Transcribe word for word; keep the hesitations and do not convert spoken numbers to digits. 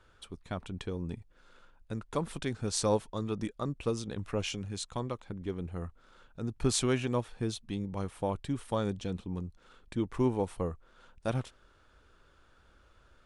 with Captain Tilney, and comforting herself under the unpleasant impression his conduct had given her, and the persuasion of his being by far too fine a gentleman to approve of her, that at